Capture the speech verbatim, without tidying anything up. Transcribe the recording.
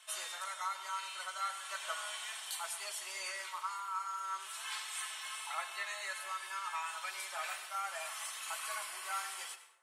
सकल कार्यानुग्रहदासित्यर्थम् अस्य श्रेः महा आञ्जनेय स्वामिनः नवनीत अलङ्कार अर्चन पूजाञ्जलि